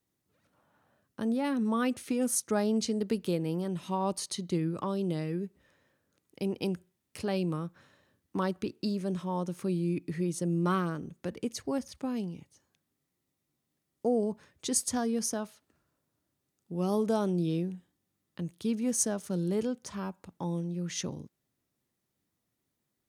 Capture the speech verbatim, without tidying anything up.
And yeah, might feel strange in the beginning and hard to do, I know. In, in claimer, might be even harder for you who is a man, but it's worth trying it. Or just tell yourself, well done you, and give yourself a little tap on your shoulder.